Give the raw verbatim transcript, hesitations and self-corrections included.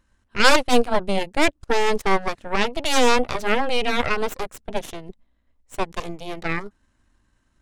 I think it would be a good plan to elect Raggedy Ann as our leader on this expedition," said the Indian doll.